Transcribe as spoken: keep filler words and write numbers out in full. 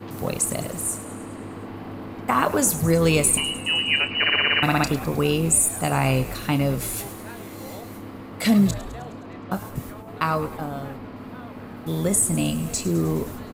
voices. That was really a one of my takeaways that I kind of conjured up out of listening to